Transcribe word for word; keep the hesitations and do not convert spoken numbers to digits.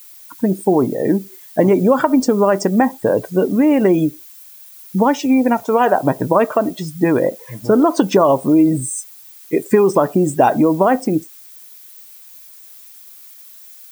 for you, and yet you're having to write a method that really, why should you even have to write that method? Why can't it just do it? Mm-hmm. So a lot of Java is, it feels like is that you're writing